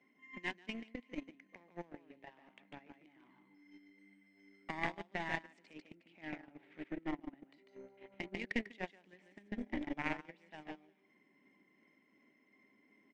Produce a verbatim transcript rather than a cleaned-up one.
Nothing to think or worry about right now. All of that is taken care of for the moment, and you can just listen and allow yourself